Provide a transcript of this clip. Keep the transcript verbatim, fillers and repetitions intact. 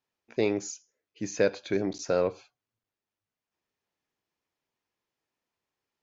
things, he said to himself.